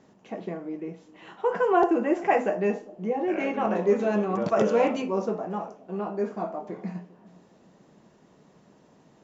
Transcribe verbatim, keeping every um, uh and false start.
catch and release. How come ah today's kite is like this? The other day not like this one, no. But it's very deep also, but not not this kind of topic.